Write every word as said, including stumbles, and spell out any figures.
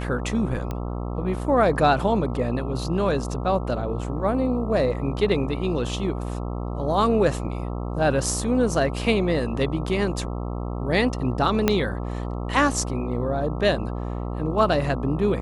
her to him, but before I got home again it was noised about that I was running away and getting the English youth along with me, that as soon as I came in they began to rant and domineer, asking me where I had been and what I had been doing.